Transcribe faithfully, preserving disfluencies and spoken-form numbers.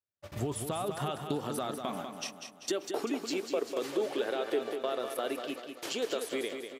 वो साल था दो हज़ार पाँच, जब खुली जीप पर बंदूक लहराते मुख्तार अंसारी की ये तस्वीरें